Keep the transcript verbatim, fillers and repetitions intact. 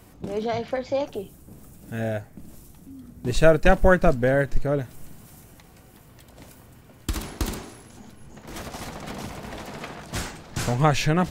Eu já reforcei aqui. É. Deixaram até a porta aberta aqui, olha. Estão rachando a